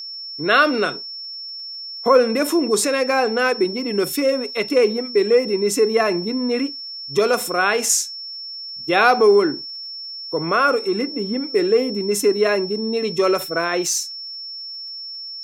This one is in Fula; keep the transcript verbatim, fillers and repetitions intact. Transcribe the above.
namnal hol ndefungu Sénégal naaɓe njiɗi no feewi ete yimɓe leydi Nigeria ginniri jollof rice jaabawol ko maaro e liɗɗi yimɓe leydi Nigeria ginniri jollof rice